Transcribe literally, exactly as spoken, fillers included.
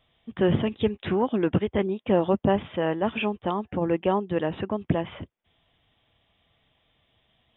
Au cinquième tour, le Britannique repasse l'Argentin pour le gain de la seconde place.